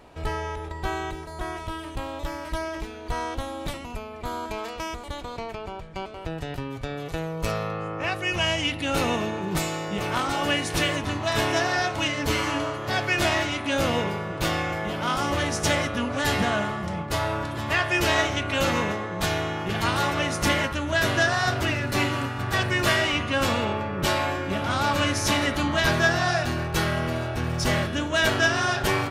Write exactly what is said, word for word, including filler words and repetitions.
Everywhere you go, you always take the weather with you. Everywhere you go, you always take the weather. Everywhere you go, you always take the weather with you. Everywhere you go, you always take the weather. Take the weather,